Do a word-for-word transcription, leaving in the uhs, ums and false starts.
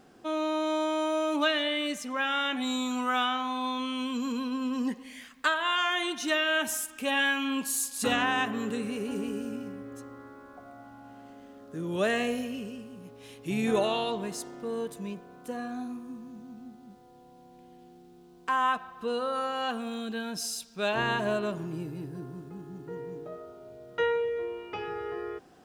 Always running round, I just can't stand it. The way you always put me down, I put a spell on you.